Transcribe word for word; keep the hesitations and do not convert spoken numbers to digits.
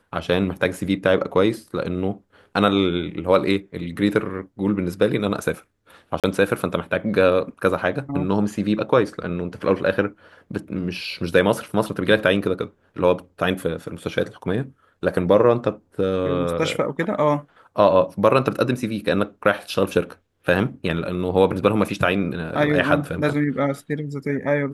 عشان محتاج السي في بتاعي يبقى كويس، لانه انا ال- اللي هو الايه الجريتر جول بالنسبه لي ان انا اسافر. عشان تسافر فانت محتاج كذا حاجه، اه. منهم السي في يبقى كويس، لانه انت في الاول وفي الاخر بت... مش مش زي مصر. في مصر انت بيجيلك تعيين كده كده، اللي هو بتتعين في في المستشفيات الحكوميه. لكن بره انت بت... في المستشفى او كده، اه. اه اه بره انت بتقدم سي في كانك رايح تشتغل في شركه، فاهم يعني، لانه هو بالنسبه لهم ما فيش تعيين آه، لاي ايوه، حد، اه، فاهم كده. لازم يبقى سيرة ذاتية، ايوه.